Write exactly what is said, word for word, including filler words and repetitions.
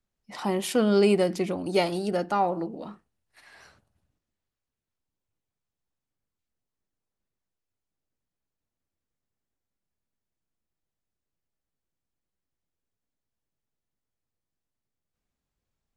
很顺利的这种演艺的道路啊。